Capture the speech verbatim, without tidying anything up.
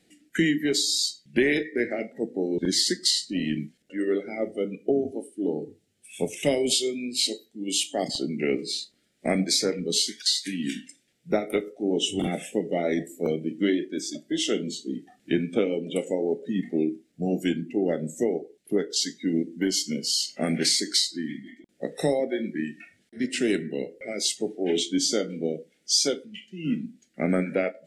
previous date they had proposed is sixteen. You will have an overflow of thousands of cruise passengers on December sixteenth. That, of course, will not provide for the greatest efficiency in terms of our people moving to and fro to execute business on the sixteenth. Accordingly, the Chamber has proposed December seventeenth, and on that